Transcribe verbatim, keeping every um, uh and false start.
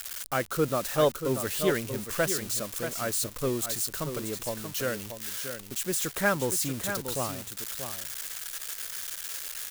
I could not help could overhearing not help him overhearing pressing him something pressing I supposed his company his upon, company the journey, upon the journey, which Mister Campbell, which Mister seemed, Campbell to seemed to decline.